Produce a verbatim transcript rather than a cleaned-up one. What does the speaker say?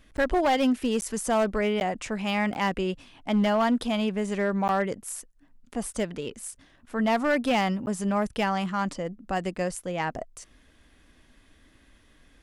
Purple Wedding Feast was celebrated at Treherne Abbey, and no uncanny visitor marred its festivities, for never again was the North Gallery haunted by the ghostly abbot.